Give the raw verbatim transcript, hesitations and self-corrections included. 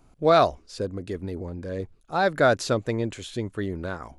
"Well," said McGivney one day, "I've got something interesting for you now."